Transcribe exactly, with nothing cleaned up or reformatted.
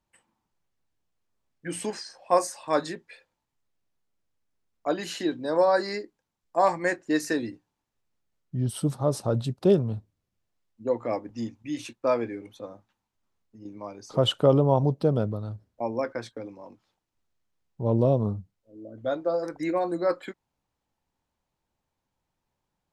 Yusuf Has Hacip, Alişir Nevai, Ahmet Yesevi. Yusuf Has Hacip değil mi? Yok abi, değil. Bir ışık daha veriyorum sana. Değil maalesef. Kaşgarlı Mahmut deme bana. Allah Kaşgarlı Mahmut. Vallahi mı? Vallahi ben de Divan Lügat Türk